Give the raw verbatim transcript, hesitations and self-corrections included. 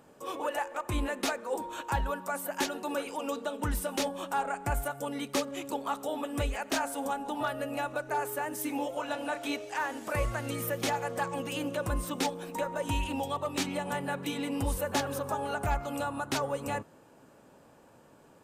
Wala ka pinagbago, alwan pa sa alon kung may unod ang bulsa mo. Ara ka sa kong likod, kung ako man may atrasuhan. Tumanan nga batasan, simu ko lang nakitaan. Pre, tanin sa diya kada kung diin ka man subong. Gabayi mo nga pamilya nga nabilin mo sa dalam. Sa panglakaton nga mataway nga